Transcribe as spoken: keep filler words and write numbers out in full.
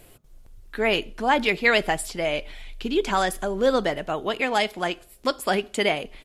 Great. Glad you're here with us today. Could you tell us a little bit about what your life like, looks like today?